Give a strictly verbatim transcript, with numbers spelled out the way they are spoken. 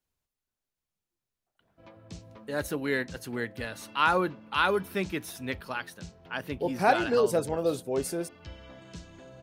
Yeah, that's a weird. That's a weird guess. I would. I would think it's Nick Claxton. I think. Well, he's Patty Mills has one of those voices.